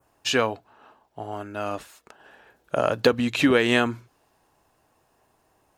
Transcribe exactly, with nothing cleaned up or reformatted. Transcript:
show on uh, uh, W Q A M.